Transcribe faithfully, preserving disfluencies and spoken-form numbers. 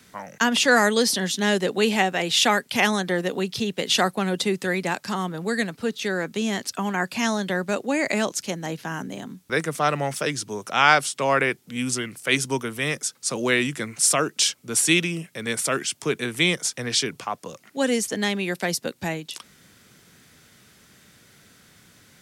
home. I'm sure our listeners know that we have a Shark calendar that we keep at shark ten twenty-three dot com, and we're going to put your events on our calendar, but where else can they find them? They can find them on Facebook. I've started using Facebook events, so where you can search the city and then search, put events, and it should pop up. What is the name of your Facebook page?